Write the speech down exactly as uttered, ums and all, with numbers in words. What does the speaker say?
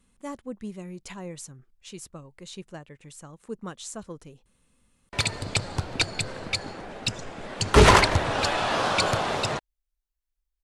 That would be very tiresome, she spoke as she flattered herself with much subtlety.